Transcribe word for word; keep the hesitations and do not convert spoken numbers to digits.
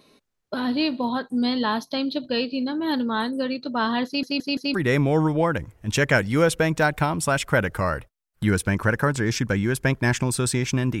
अरे बहुत, मैं लास्ट टाइम जब गई थी ना, मैं हनुमानगढ़ी तो बाहर से सी सी सी Every day more rewarding. And check out usbank dot com slash credit card. U S Bank credit cards are issued by U S Bank National Association N D.